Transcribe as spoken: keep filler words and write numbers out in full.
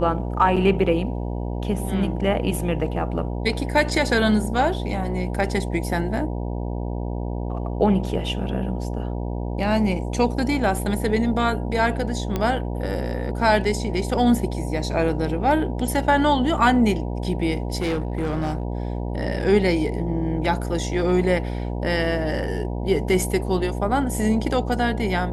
olan aile bireyim. Kesinlikle Hmm. İzmir'deki ablam. Peki kaç yaş aranız var? Yani kaç yaş büyük senden? on iki yaş var aramızda. Yani çok da değil aslında. Mesela benim ba- bir arkadaşım var. e, kardeşiyle işte on sekiz yaş araları var. Bu sefer ne oluyor? Anne gibi şey yapıyor ona. E, öyle mm, yaklaşıyor, öyle e, destek oluyor falan. Sizinki de o kadar değil. Yani